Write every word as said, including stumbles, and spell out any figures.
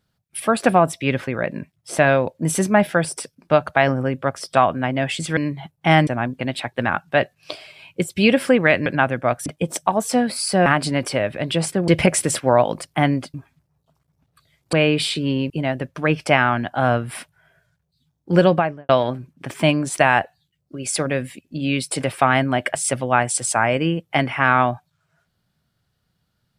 First of all, it's beautifully written. So this is my first book by Lily Brooks Dalton. I know she's written, and, and I'm going to check them out. But it's beautifully written in other books. It's also so imaginative and just the depicts this world and the way she, you know, the breakdown of little by little, the things that we sort of use to define like a civilized society and how